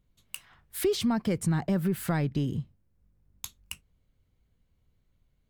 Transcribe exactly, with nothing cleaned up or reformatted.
Fish market na every Friday.